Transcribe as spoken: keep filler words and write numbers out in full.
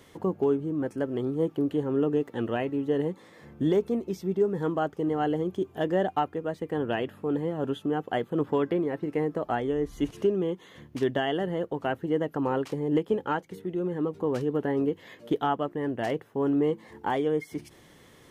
को कोई भी मतलब नहीं है क्योंकि हम लोग एक एंड्रॉयड यूजर है। लेकिन इस वीडियो में हम बात करने वाले हैं कि अगर आपके पास एक एंड्रॉयड फ़ोन है और उसमें आप आईफोन फोर्टीन या फिर कहें तो आई ओ एस सिक्सटीन में जो डायलर है वो काफ़ी ज़्यादा कमाल के हैं। लेकिन आज की इस वीडियो में हम आपको वही बताएंगे कि आप अपने एंड्रॉयड फ़ोन में आई ओ एस सिक्स